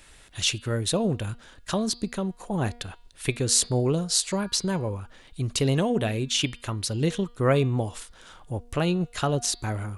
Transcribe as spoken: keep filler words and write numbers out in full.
As she grows older, colours become quieter, figures smaller, stripes narrower, until in old age she becomes a little grey moth or plain coloured sparrow.